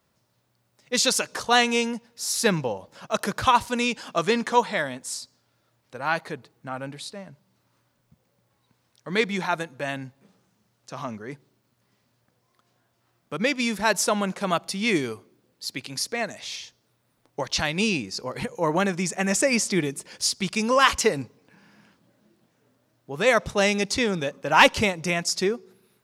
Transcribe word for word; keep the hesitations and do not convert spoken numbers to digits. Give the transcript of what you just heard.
It's just a clanging cymbal, a cacophony of incoherence that I could not understand. Or maybe you haven't been to Hungary, but maybe you've had someone come up to you speaking Spanish or Chinese or, or one of these N S A students speaking Latin. Well, they are playing a tune that, that I can't dance to,